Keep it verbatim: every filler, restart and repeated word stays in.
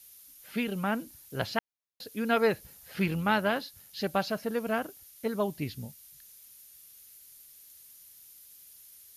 firman las actas y una vez firmadas se pasa a celebrar el bautismo.